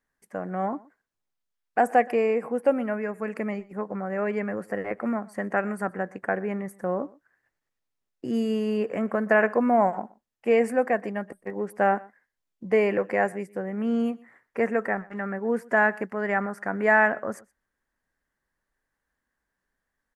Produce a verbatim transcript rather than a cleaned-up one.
esto, ¿no? Hasta que justo mi novio fue el que me dijo como de, oye, me gustaría como sentarnos a platicar bien esto y encontrar como qué es lo que a ti no te gusta de lo que has visto de mí, qué es lo que a mí no me gusta, qué podríamos cambiar. O sea,